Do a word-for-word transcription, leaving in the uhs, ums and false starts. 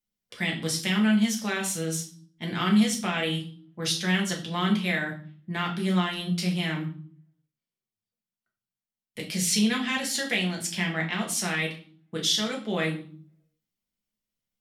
print was found on his glasses, and on his body were strands of blonde hair not belonging to him. The casino had a surveillance camera outside which showed a boy